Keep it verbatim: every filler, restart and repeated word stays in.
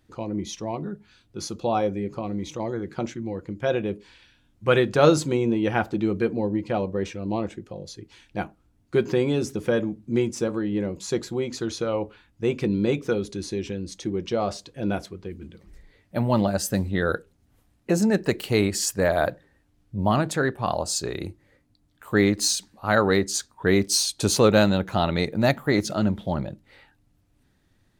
economy stronger, the supply of the economy stronger, the country more competitive. But it does mean that you have to do a bit more recalibration on monetary policy. Now, good thing is the Fed meets every, you know, six weeks or so. They can make those decisions to adjust, and that's what they've been doing. And one last thing here. Isn't it the case that monetary policy creates higher rates, creates to slow down the economy, and that creates unemployment?